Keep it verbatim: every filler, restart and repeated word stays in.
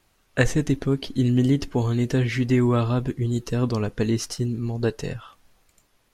À cette époque, il milite pour un État judéo-arabe unitaire dans la Palestine mandataire.